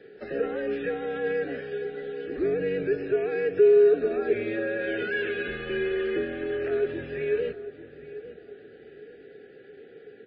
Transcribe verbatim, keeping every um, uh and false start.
Sunshine, running beside the fire.